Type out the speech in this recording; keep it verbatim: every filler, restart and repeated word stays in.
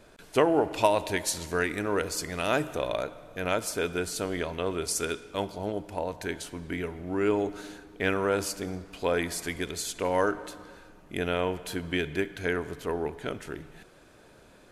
Third world politics is very interesting, and I thought, and I've said this, some of y'all know this, that Oklahoma politics would be a real interesting place to get a start, you know, to be a dictator of a third world country.